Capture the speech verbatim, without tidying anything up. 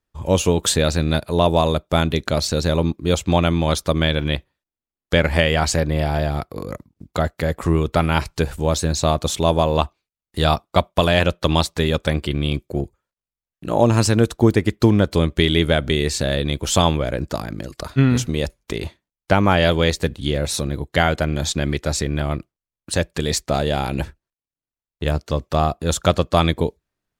osuuksia sinne lavalle bändin kanssa, ja siellä on jos monenmoista meidän niin perheenjäseniä ja kaikkea crewta nähty vuosien saatossa lavalla, ja kappale ehdottomasti jotenkin niin kuin, no onhan se nyt kuitenkin tunnetuimpia live-biisejä niin kuin Somewhere in Timeilta, mm. jos miettii. Tämä ja Wasted Years on niin kuin käytännössä ne, mitä sinne on settilistaan jäänyt. Ja tota, jos katsotaan niin kuin